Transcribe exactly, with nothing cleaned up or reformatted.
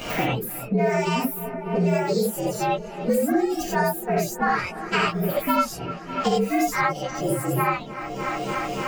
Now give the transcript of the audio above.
Prince, Lotus, Louis Caesar was Louis the twelfth's first thought, act, and succession, and first object of his design.